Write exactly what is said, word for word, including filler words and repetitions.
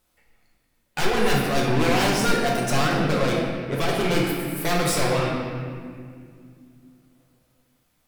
I wouldn't have like realized it at the time, but like if I can make fun of someone